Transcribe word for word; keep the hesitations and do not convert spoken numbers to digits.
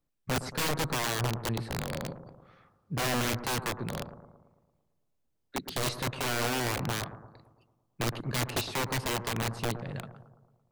バチカンとかは本当にそのローマ帝国のキリスト教を、まあ、が結晶化された町みたいな